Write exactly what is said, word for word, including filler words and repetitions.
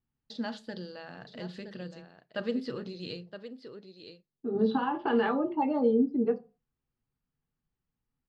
مش نفس ال- الفكرة دي. طب انتي قولي لي ايه؟ مش عارفة، أنا أول حاجة يمكن جت